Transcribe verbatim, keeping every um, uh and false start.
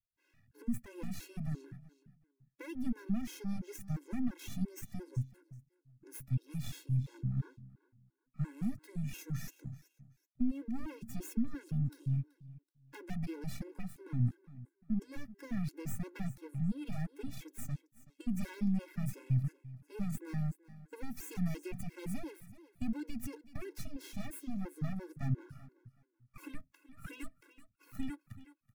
в настоящие дни. Пегги наморщила без того морщинистый лоб. Настоящие дома? А это еще что? Не бойтесь, маленькие, ободрила щенков мама. Для каждой собаки в мире отыщутся идеальные хозяева. Я знаю, вы все найдете хозяев и будете очень счастливы в новых домах. Хлюп, хлюп, хлюп, хлюп.